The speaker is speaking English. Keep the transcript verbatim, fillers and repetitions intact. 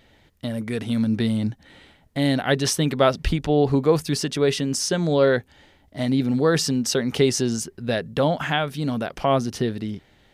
and a good human being. And I just think about people who go through situations similar and even worse in certain cases that don't have, you know, that positivity.